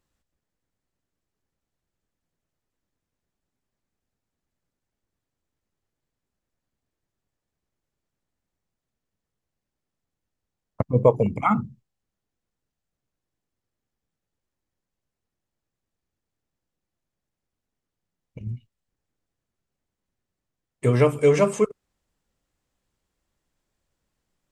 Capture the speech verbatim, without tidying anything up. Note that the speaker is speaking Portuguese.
Foi para comprar? Eu já, eu já fui